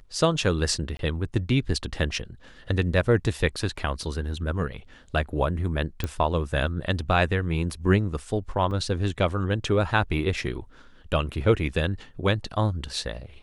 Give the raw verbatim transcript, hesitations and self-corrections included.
Sancho listened to him with the deepest attention, and endeavored to fix his counsels in his memory, like one who meant to follow them and by their means bring the full promise of his government to a happy issue. Don Quixote then went on to say,